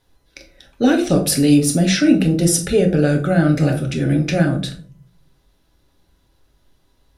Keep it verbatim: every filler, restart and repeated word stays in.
Lithops leaves may shrink and disappear below ground level during drought.